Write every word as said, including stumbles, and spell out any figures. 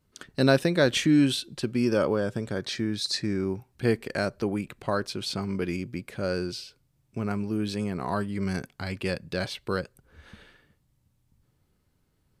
And I think I choose to be that way. I think I choose to pick at the weak parts of somebody because when I'm losing an argument, I get desperate.